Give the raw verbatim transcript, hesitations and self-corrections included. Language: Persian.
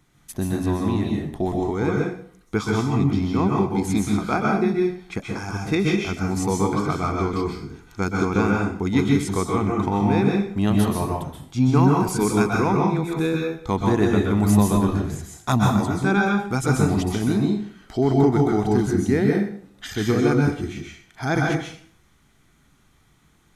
نظامی پرکوه به خانم جینا با بیسیم خبر میده که ارتش از مسابقه خبردار شده و دارن با یک اسکادران کامل میان سراغ. جینا به سرعت راه میفته تا بره به مسابقه برسه، اما از اون طرف وسط مشتنی پرکو به کورتز میگه خجالت نکشی، هر کی